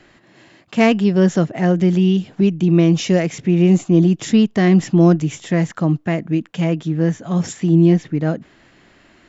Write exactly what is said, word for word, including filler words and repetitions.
Caregivers of elderly with dementia experience nearly three times more distress compared with caregivers of seniors without